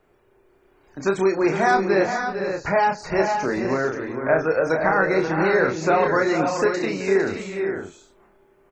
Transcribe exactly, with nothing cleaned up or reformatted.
And since we, we have this past history, where as a, as a congregation here celebrating sixty years